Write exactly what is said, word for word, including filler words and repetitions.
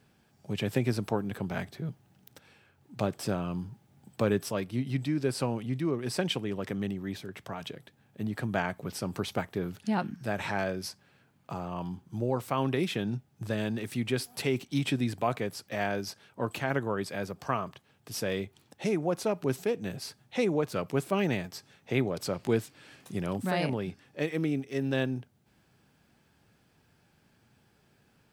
which I think is important to come back to. But um, but it's like you, you do this own, you do a, essentially like a mini research project, and you come back with some perspective yep. that has um, more foundation than if you just take each of these buckets as or categories as a prompt to say, hey, what's up with fitness? Hey, what's up with finance? Hey, what's up with, you know, family? Right. I, I mean, and then